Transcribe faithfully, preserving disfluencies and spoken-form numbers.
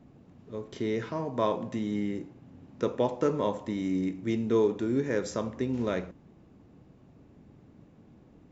okay how about the the bottom of the window do you have something like